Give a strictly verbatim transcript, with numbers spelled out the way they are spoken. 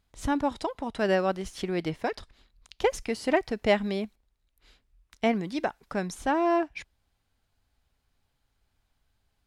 C'est important pour toi d'avoir des stylos et des feutres. Qu'est-ce que cela te permet? Elle me dit, bah, comme ça, je